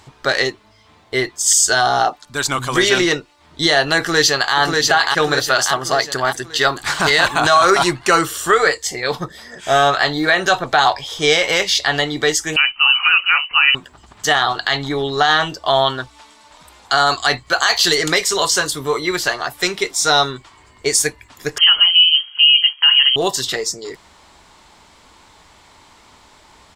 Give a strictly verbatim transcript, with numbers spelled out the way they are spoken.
but it it's uh, there's no collision. Really an, yeah, no collision, and collision, that killed me the first time. I was like, do I have to jump here? No, you go through it, Teal, um, and you end up about here-ish, and then you basically jump down, and you'll land on. Um, I but actually, it makes a lot of sense with what you were saying. I think it's um, it's the the water's chasing you.